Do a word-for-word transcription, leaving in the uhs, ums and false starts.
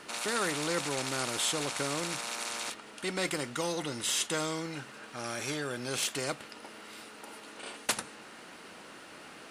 Very liberal amount of silicone. Be making a golden stone uh, here in this step.